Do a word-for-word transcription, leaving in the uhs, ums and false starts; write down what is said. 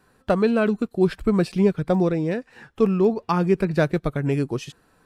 तमिलनाडु के कोस्ट पे मछलियां खत्म हो रही हैं तो लोग आगे तक जाके पकड़ने की कोशिश